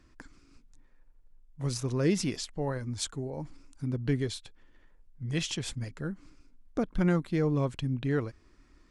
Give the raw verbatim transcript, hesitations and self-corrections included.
was the laziest boy in the school and the biggest mischief maker, but Pinocchio loved him dearly.